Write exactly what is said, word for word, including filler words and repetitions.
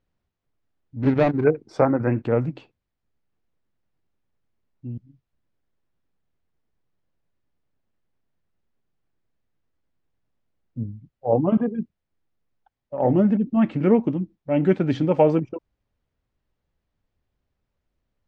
Birdenbire senle denk geldik. Hı. Alman edebiyatı, Alman edebiyatından kimleri okudun? Ben Goethe dışında fazla bir şey